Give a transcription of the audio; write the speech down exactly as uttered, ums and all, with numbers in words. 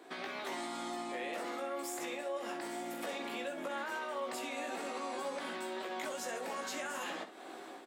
And I'm still thinking about you, 'cause I want you.